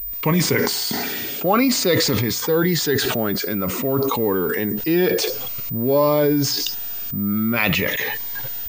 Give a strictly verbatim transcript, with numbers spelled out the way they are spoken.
twenty-six. twenty-six of his thirty-six points in the fourth quarter, and it was magic.